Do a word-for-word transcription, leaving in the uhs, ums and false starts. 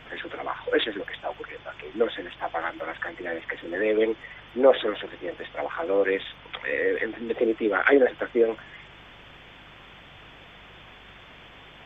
en su trabajo. Eso es lo que está ocurriendo aquí. No se le está pagando las cantidades que se le deben, no son suficientes trabajadores. Eh, en definitiva, hay una situación